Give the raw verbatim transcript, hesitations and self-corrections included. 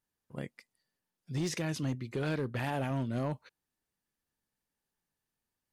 Like, these guys might be good or bad, I don't know.